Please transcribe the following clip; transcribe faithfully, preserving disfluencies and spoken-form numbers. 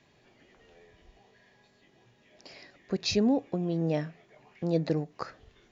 почему у меня не друг